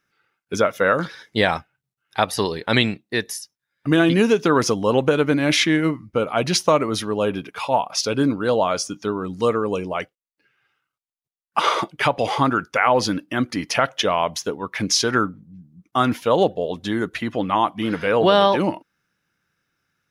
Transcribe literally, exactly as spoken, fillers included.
Is that fair? Yeah, absolutely. I mean, it's... I mean, I knew that there was a little bit of an issue, but I just thought it was related to cost. I didn't realize that there were literally like a couple hundred thousand empty tech jobs that were considered unfillable due to people not being available well, to do them.